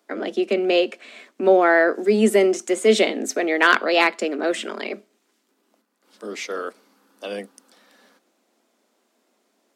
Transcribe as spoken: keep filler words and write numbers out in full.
Like you can make more reasoned decisions when you're not reacting emotionally. For sure. I think